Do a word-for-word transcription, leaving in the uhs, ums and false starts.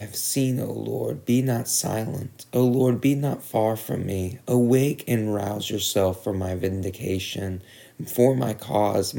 I have seen, O Lord, be not silent. O Lord, be not far from me. Awake and rouse yourself for my vindication, for my cause,